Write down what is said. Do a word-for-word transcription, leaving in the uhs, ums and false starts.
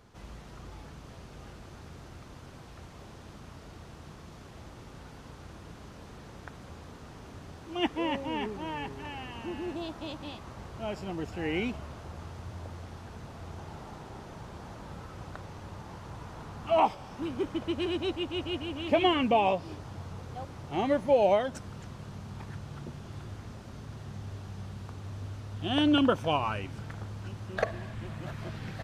That's number three. Oh! Come on, ball. Nope. Number four. And number five.